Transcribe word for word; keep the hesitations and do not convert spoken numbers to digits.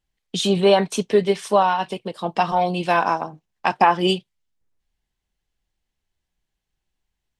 J'y vais un petit peu des fois avec mes grands-parents, on y va à, à Paris.